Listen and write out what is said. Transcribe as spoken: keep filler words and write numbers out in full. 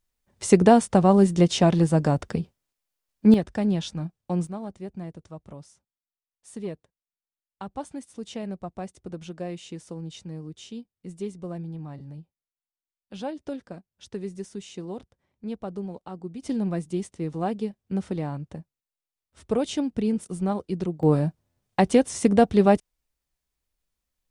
всегда оставалось для Чарли загадкой. Нет, конечно, он знал ответ на этот вопрос. Свет. Опасность случайно попасть под обжигающие солнечные лучи здесь была минимальной. Жаль только, что вездесущий лорд не подумал о губительном воздействии влаги на фолианты. Впрочем, принц знал и другое. Отец всегда плевать